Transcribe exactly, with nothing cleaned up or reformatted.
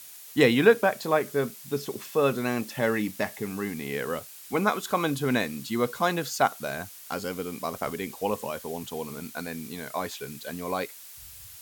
Yeah, you look back to like the, the sort of Ferdinand, Terry, Beckham, Rooney era. When that was coming to an end, you were kind of sat there, as evident by the fact we didn't qualify for one tournament, and then, you know, Iceland, and you're like,